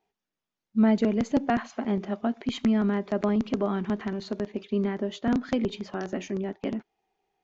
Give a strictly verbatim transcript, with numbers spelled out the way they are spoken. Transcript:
مجالس بحث و انتقاد پیش میآمد و با اینکه با آنها تناسب فکری نداشتم خیلی چیزها ازشون یاد گرفتم.